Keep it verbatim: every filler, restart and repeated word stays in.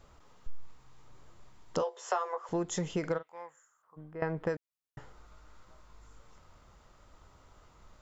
топ самых лучших игроков gente